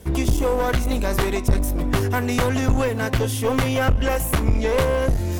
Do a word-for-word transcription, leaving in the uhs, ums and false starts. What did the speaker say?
You show all these niggas where they text me, and the only way not to show me a blessing, yeah.